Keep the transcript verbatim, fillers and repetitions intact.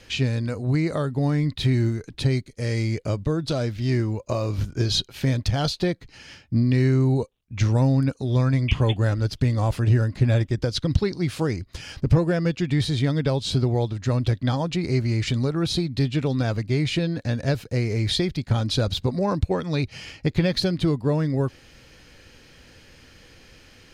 We are going to take a, a bird's eye view of this fantastic new drone learning program that's being offered here in Connecticut that's completely free. The program introduces young adults to the world of drone technology, aviation literacy, digital navigation, and F A A safety concepts. But more importantly, it connects them to a growing work